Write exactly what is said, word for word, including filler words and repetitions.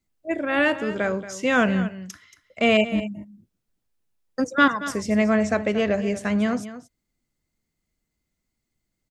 Qué rara tu traducción. Eh, Encima me obsesioné con esa peli a los diez años.